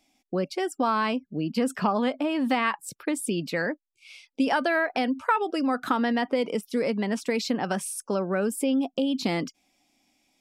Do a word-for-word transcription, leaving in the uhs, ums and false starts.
which is why we just call it a V A T S procedure. The other and probably more common method is through administration of a sclerosing agent.